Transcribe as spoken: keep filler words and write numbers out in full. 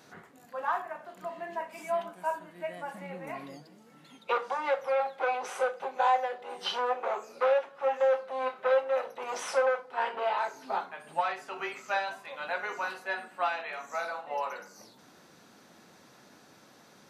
والعذراء بتطلب منا كل يوم نصلي ثلاث مسامح. E Dio pronto in settimana digiuno, mercoledì, venerdì, solo pane e acqua. And twice a week fasting on every Wednesday and Friday on bread and water.